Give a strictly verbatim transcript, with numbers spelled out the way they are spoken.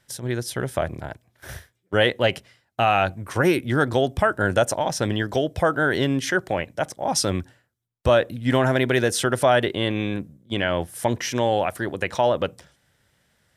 somebody that's certified in that, right? Like, uh, great, you're a gold partner. That's awesome. And you're a gold partner in SharePoint. That's awesome. But you don't have anybody that's certified in, you know, functional, I forget what they call it, but